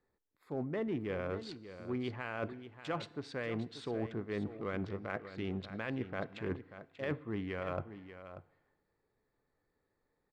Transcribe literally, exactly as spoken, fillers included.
For many years, we had just the same sort of influenza vaccines manufactured every year.